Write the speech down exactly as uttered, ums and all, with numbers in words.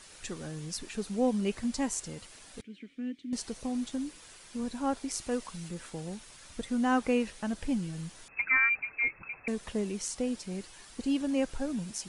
arose, which was warmly contested. It was referred to Mister Thornton, who had hardly spoken before, but who now gave an opinion so clearly stated that even the opponents